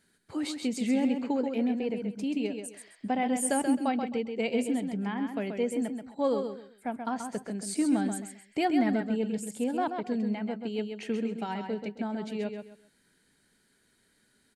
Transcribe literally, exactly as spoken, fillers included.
push these really cool, innovative materials, but at a certain point, if they, there isn't a demand for it, there isn't a pull from us, the consumers, they'll never be able to scale up. It'll never be a truly viable technology or